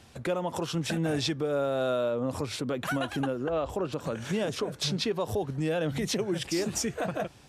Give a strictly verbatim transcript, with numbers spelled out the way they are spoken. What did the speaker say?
قال ما نخرجش نمشي نجيب ما نخرجش كما كنا لا خرج اخويا الدنيا شوف تشنتيف اخوك الدنيا ما كاين حتى مشكل